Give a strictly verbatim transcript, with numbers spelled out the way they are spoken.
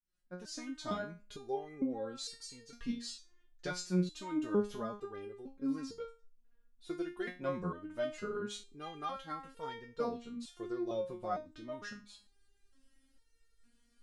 At the same time, to long wars succeeds a peace, destined to endure throughout the reign of Elizabeth, so that a great number of adventurers know not how to find indulgence for their love of violent emotions.